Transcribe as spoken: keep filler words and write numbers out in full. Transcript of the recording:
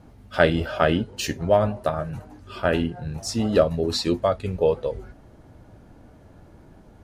係喺荃灣，但係唔知有冇小巴經嗰度